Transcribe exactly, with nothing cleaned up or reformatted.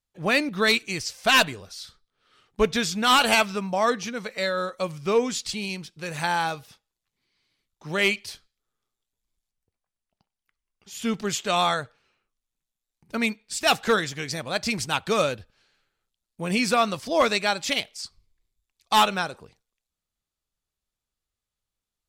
when great, is fabulous, but does not have the margin of error of those teams that have great superstar. I mean, Steph Curry is a good example. That team's not good. When he's on the floor, they got a chance automatically.